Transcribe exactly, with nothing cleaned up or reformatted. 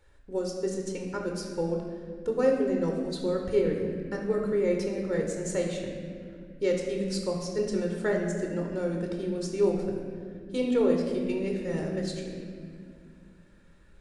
was visiting Abbotsford, the Waverley novels were appearing and were creating a great sensation. Yet even Scott's intimate friends did not know that he was the author. He enjoyed keeping the affair a mystery.